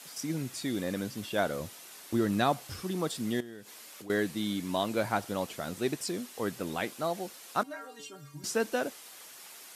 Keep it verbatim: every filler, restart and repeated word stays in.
season two in Enemies in Shadow, we are now pretty much near where the manga has been all translated to, or the light novel. I'm not really sure who said that,